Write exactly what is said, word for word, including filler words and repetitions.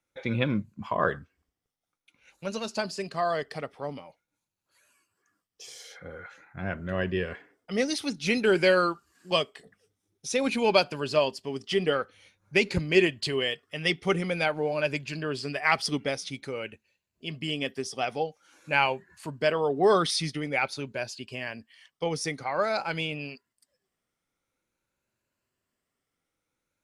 affecting him hard. When's the last time Sin Cara cut a promo? Uh, I have no idea. I mean, at least with Jinder, they're, look, say what you will about the results, but with Jinder, they committed to it, and they put him in that role, and I think Jinder is in the absolute best he could in being at this level. Now, for better or worse, he's doing the absolute best he can. But with Sin Cara, I mean,